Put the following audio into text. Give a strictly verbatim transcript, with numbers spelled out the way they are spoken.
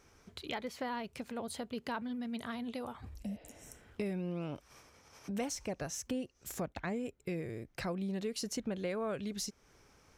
Jeg desværre ikke kan få lov til at blive gammel med min egen lever. Øhm, hvad skal der ske for dig, øh, Caroline? Det er jo ikke så tit, man laver lige præcis